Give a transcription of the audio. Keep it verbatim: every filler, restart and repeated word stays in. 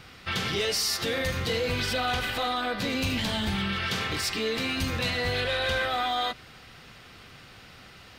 Yesterdays are far behind. It's getting better.